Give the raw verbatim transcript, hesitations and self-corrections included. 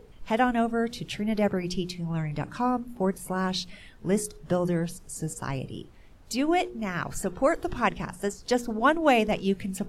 Head on over to trinidadbury teaching and learning dot com forward slash List Builders Society. Do it now. Support the podcast. That's just one way that you can support